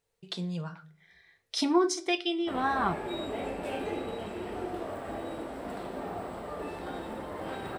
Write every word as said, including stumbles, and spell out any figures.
的には気持ち的には